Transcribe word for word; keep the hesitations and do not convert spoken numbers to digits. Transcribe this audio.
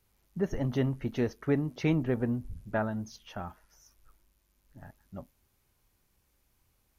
This engine features twin chain-driven balance shafts. Uh, no.